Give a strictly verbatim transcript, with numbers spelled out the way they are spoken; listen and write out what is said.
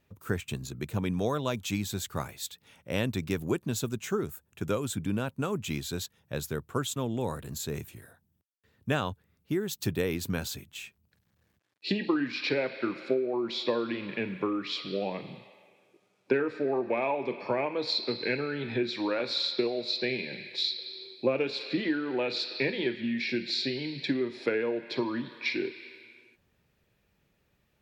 Christians in becoming more like Jesus Christ and to give witness of the truth to those who do not know Jesus as their personal Lord and Savior. Now, here's today's message. Hebrews chapter four, starting in verse one. Therefore, while the promise of entering his rest still stands, let us fear lest any of you should seem to have failed to reach it.